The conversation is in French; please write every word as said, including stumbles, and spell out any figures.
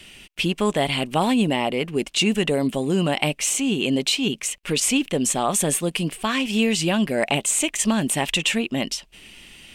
People that had volume added with Juvederm Voluma X C in the cheeks perceived themselves as looking five years younger at six months after treatment.